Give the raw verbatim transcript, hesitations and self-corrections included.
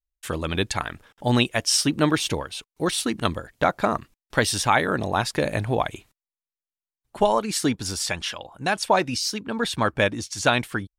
For a limited time, only at Sleep Number stores or sleep number dot com. Prices higher in Alaska and Hawaii. Quality sleep is essential, and that's why the Sleep Number Smart Bed is designed for